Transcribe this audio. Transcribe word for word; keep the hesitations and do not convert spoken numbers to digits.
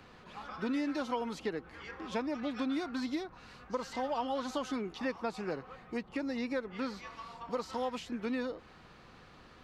дүниені де сұрауымыз керек. Және бұл дүние бізге бір сауап амал жасау үшін керек мәселелер. Өйткені егер біз бір сауап үшін дүние